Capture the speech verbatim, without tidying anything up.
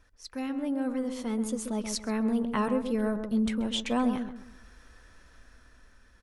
Scrambling over the fence is like scrambling out of Europe into Australia.